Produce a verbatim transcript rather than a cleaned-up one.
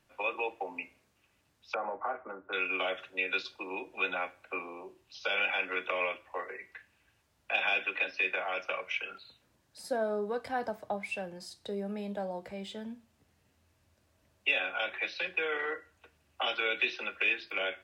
affordable for me. Some apartments left near the school went up to seven hundred dollars per week. I had to consider other options. So what kind of options? Do you mean the location? Yeah, I consider other decent places like